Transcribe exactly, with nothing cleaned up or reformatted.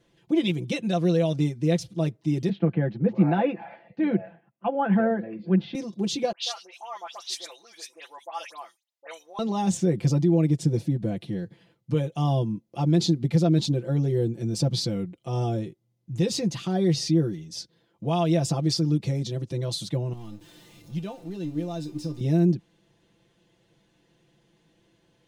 We didn't even get into really all the the ex, like the additional characters. Misty right. Knight, dude. Yeah. I want her when she when she got shot in the arm. I thought she was gonna lose it and get a robotic arm. And one last thing, because I do want to get to the feedback here, but um, I mentioned because I mentioned it earlier in, in this episode. Uh, this entire series, while yes, obviously Luke Cage and everything else was going on, you don't really realize it until the end.